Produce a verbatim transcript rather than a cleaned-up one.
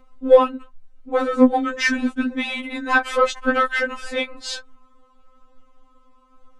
one. Whether the woman should have been made in that first production of things.